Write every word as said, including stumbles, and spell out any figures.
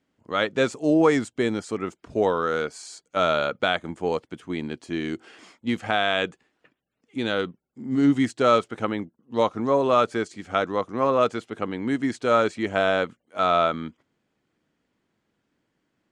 right? There's always been a sort of porous uh, back and forth between the two. You've had, you know, movie stars becoming rock and roll artists. You've had rock and roll artists becoming movie stars. You have um,